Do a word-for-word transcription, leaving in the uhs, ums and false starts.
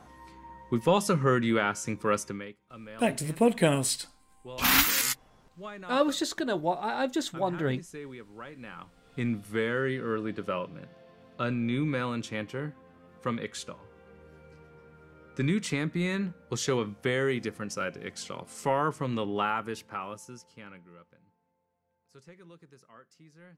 We've also heard you asking for us to make a mail. Back to the podcast. Well, okay. Why not? I was just gonna. I, I'm just I'm wondering. Happy to say we have right now, in very early development, a new male enchanter from Ixtal. The new champion will show a very different side to Ixtal, far from the lavish palaces Kiana grew up in. So take a look at this art teaser